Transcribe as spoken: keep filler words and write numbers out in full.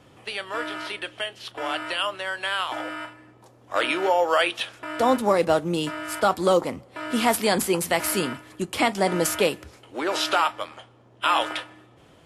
The emergency defense squad down there now. Are you all right? Don't worry about me. Stop Logan. He has Lian Xing's vaccine. You can't let him escape. We'll stop him. Out.